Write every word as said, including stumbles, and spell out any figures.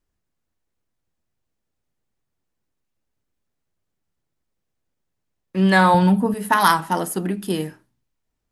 Não, nunca ouvi falar. Fala sobre o quê?